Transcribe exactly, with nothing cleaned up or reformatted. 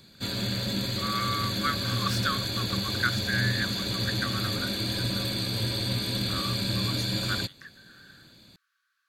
môjom hosťom v tomto podcaste je môj dobrý kamarát.